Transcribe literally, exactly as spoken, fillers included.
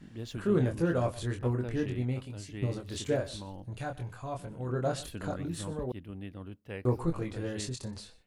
The crew and the third officer's boat appeared to be making signals of distress, and Captain Coffin ordered us to cut loose from our way and go quickly to their assistance.